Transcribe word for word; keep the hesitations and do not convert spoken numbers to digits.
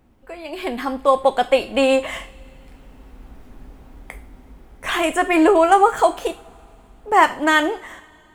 ก็ยังเห็นทำตัวปกติดีใครจะไปรู้แล้วว่าเขาคิดแบบนั้น